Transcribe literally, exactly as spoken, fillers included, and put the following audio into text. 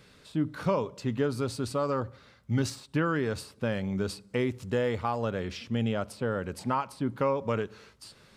Sukkot, he gives us this other mysterious thing, this eighth day holiday, Shmini Atzeret. It's not Sukkot, but it's